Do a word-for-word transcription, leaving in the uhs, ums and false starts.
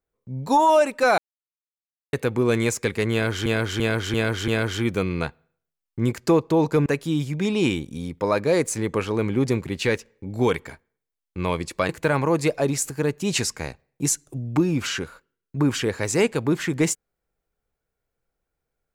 Горько!» Это было несколько неожи... неожи... неожи... неожиданно. Никто толком такие юбилеи, и полагается ли пожилым людям кричать «горько»? Но ведь по некотором роде аристократическое, из бывших, бывшая хозяйка, бывший гость.